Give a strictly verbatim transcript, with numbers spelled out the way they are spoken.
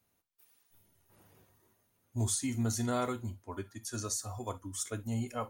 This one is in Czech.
Musí v mezinárodní politice zasahovat důsledněji a účinněji.